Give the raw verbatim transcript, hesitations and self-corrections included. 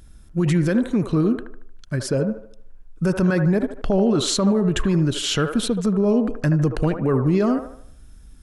Would you then conclude, I said, that the magnetic pole is somewhere between the surface of the globe and the point where we are?